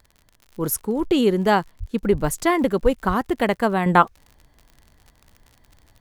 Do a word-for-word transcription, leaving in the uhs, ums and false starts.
ஒரு ஸ்கூட்டி இருந்தா இப்படி பஸ் ஸ்டாண்டுக்கு போய் காத்து கிடக்க வேண்டாம்.